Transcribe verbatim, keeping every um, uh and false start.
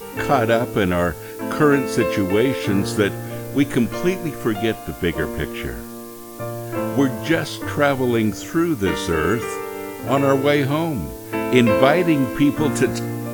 caught up in our current situations that we completely forget the bigger picture. We're just traveling through this earth on our way home, inviting people to